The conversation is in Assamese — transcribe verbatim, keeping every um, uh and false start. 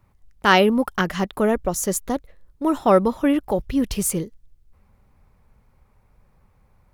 তাইৰ মোক আঘাত কৰাৰ প্ৰচেষ্টাত মোৰ সৰ্বশৰীৰ কঁপি উঠিছিল।